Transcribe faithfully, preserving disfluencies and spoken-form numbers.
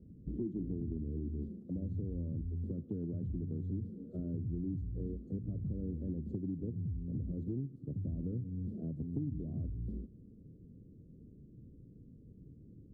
pigeonholed in anything. I'm also an instructor at Rice University. I've released a hip-hop coloring and activity book. I'm a husband, I'm a father. I have a food blog.